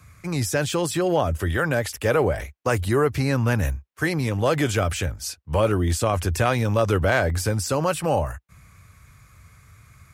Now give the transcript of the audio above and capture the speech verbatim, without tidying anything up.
Essentials you'll want for your next getaway, like European linen, premium luggage options, buttery soft Italian leather bags, and so much more.